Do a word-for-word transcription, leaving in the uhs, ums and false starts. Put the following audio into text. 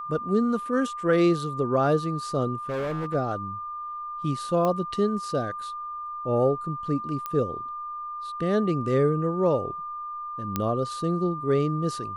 But when the first rays of the rising sun fell on the garden, he saw the tin sacks all completely filled, standing there in a row, and not a single grain missing.